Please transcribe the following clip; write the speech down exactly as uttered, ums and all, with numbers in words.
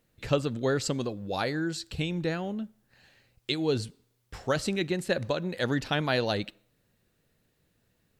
because of where some of the wires came down, it was pressing against that button every time I like